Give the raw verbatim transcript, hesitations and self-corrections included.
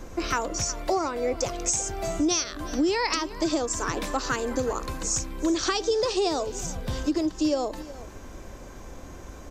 house or on your decks. Now, we are at the hillside behind the lawns. When hiking the hills, you can feel